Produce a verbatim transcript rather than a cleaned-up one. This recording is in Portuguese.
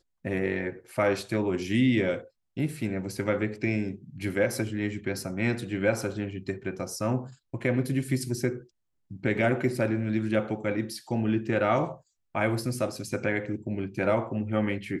é, faz teologia, enfim, né? Você vai ver que tem diversas linhas de pensamento, diversas linhas de interpretação, porque é muito difícil você pegar o que está ali no livro de Apocalipse como literal, aí você não sabe se você pega aquilo como literal, como realmente